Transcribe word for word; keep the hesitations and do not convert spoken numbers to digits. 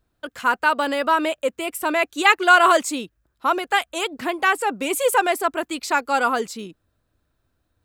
खाता बनयबामे एतेक समय किएक लऽ रहल छी? हम एतऽ एक घण्टासँ बेसी समयसँ प्रतीक्षा कऽ रहल छी!